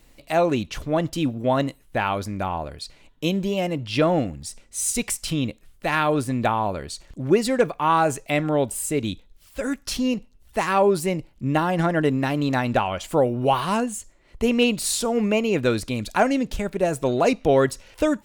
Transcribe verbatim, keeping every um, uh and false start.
Ellie, twenty-one thousand dollars. Indiana Jones, sixteen thousand dollars. Wizard of Oz Emerald City, thirteen thousand nine hundred ninety-nine dollars. For a W A S? They made so many of those games. I don't even care if it has the light boards. thirteen